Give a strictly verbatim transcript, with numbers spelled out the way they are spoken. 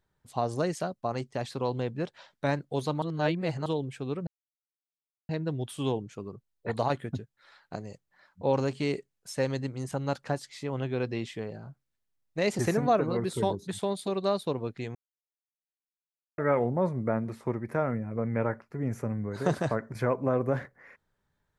fazlaysa bana ihtiyaçları olmayabilir. Ben o zaman Naime Ehnaz olmuş olurum hem de mutsuz olmuş olurum. O daha kötü. Hani oradaki sevmediğim insanlar kaç kişi ona göre değişiyor ya. Neyse senin var Kesinlikle mı? doğru Bir son bir söylüyorsun. son soru daha sor bakayım. Ver olmaz mı? Bende soru biter mi ya? Ben meraklı bir insanım böyle. Farklı cevaplarda.